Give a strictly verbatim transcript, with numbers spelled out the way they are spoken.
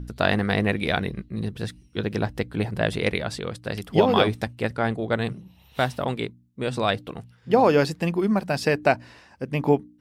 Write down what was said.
tai enemmän energiaa, niin, niin se pitäisi jotenkin lähteä kyllä ihan täysin eri asioista. Ja sitten huomaa joo, yhtäkkiä, että kahden kuukauden päästä onkin myös laihtunut. Joo, joo, ja sitten niin kuin ymmärtää se, että, että niin kuin